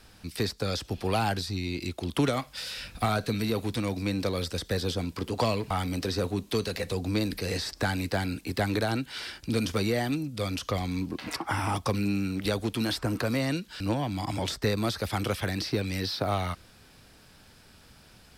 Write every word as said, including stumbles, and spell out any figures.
festes populars i, i cultura. Uh, també hi ha hagut un augment de les despeses en protocol. Uh, mentre hi ha hagut tot aquest augment que és tan i tan i tan gran, doncs veiem doncs, com, uh, com hi ha hagut un estancament, no?, amb, amb els temes que fan referència més a